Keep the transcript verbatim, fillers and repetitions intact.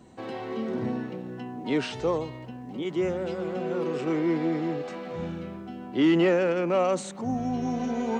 Ничто не держит и не на скуке